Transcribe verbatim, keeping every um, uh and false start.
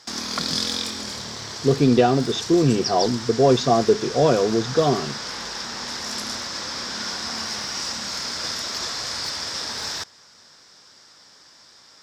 Looking down at the spoon he held, the boy saw that the oil was gone.